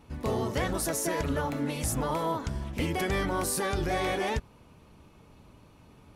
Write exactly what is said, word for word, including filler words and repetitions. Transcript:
Podemos hacer lo mismo y tenemos el derecho.